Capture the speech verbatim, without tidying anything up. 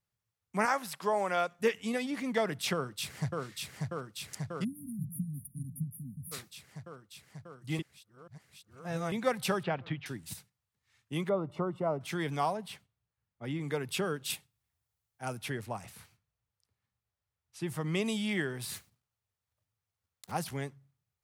When I was growing up, you know, you can go to church, church, church, church, church, church, church. You can go to church out of two trees. You can go to church out of the tree of knowledge, or you can go to church out of the tree of life. See, for many years, I just went